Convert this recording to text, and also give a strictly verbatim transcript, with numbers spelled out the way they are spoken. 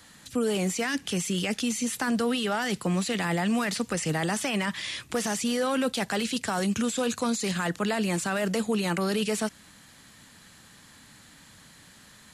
Prudencia, que sigue aquí estando viva, de cómo será el almuerzo, pues será la cena, pues ha sido lo que ha calificado incluso el concejal por la Alianza Verde, Julián Rodríguez.